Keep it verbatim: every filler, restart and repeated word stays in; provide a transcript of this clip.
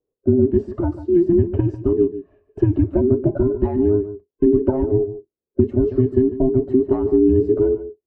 To discuss using a case study taken from the book of Daniel in the Bible, which was written over two thousand years ago.